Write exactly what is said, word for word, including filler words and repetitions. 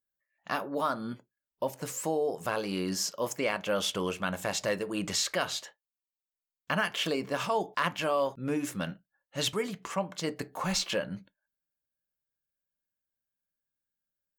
at one of the four values of the Agile Stores Manifesto that we discussed. And actually, the whole Agile movement has really prompted the question,